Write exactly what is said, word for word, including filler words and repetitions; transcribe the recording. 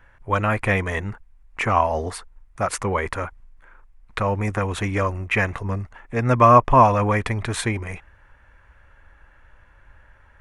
When I came in, Charles, that's the waiter, told me there was a young gentleman in the bar parlour waiting to see me.